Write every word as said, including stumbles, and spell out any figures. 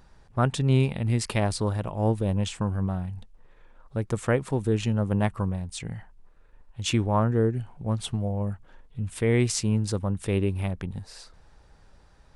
Montagny and his castle had all vanished from her mind, like the frightful vision of a necromancer, and she wandered once more in fairy scenes of unfading happiness.